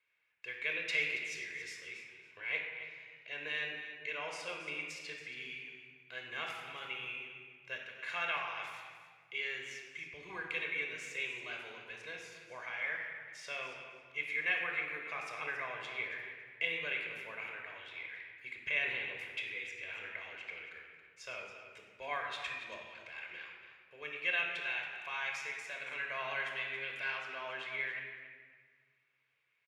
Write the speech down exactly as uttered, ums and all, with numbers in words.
They're going to take it seriously, right? And then it also needs to be enough money that the cutoff is people who are going to be in the same level of business or higher. So if your networking group costs one hundred dollars a year, anybody can afford one hundred dollars a year. You can panhandle for two days and get one hundred dollars to join a group. So the bar is too low at that amount. But when you get up to that five, six, seven hundred dollars, maybe even a thousand dollars a year,